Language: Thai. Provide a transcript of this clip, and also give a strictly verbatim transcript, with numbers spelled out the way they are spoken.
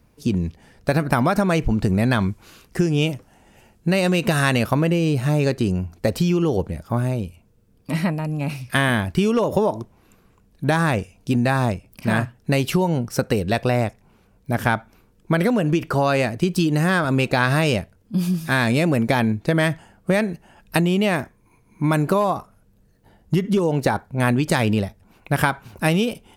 กินแต่ถามว่าทำไมผมถึงแนะนำคืออย่างนี้ในอเมริกาเนี่ยเขาไม่ได้ให้ก็จริงแต่ที่ยุโรปเนี่ยเขาให้นั่นไงอ่าที่ยุโรปเขาบอกได้กินได้นะในช่วงสเตจแรกๆนะครับมันก็เหมือนบิตคอยน์อ่ะที่จีนห้ามอเมริกาให้อ่ะอ่าอย่างเงี้ยเหมือนกันใช่ไหมเพราะฉะนั้นอันนี้เนี่ยมันก็ยึดโยงจากงานวิจัยนี่แหละนะครับอันนี้